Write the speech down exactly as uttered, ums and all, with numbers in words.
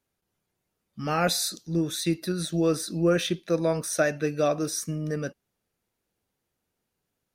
Mars Loucetus was worshipped alongside the goddess Nemetis.